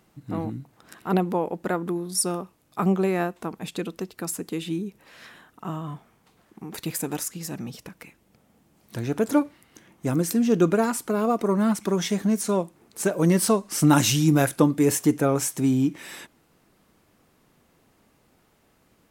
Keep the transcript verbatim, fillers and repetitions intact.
No. Mm-hmm. A nebo opravdu z Anglie, tam ještě doteďka se těží a v těch severských zemích taky. Takže Petro, já myslím, že dobrá zpráva pro nás, pro všechny, co se o něco snažíme v tom pěstitelství,